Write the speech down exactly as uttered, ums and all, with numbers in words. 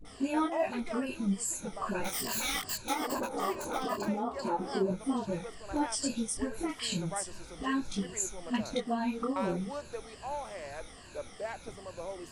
The honor and greatness of Christ did not come to your Father, but to his perfections, bounties, and divine glory.